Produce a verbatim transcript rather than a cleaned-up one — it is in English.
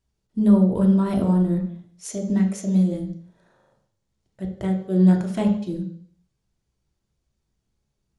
No, on my honor, said Maximilian. But that will not affect you.